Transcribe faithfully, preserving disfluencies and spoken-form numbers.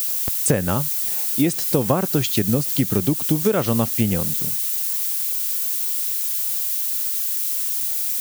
Cena jest to wartość jednostki produktu wyrażona w pieniądzu.